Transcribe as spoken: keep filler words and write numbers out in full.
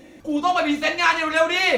กูต้องไปพรีเซนต์งานเร็วๆดิ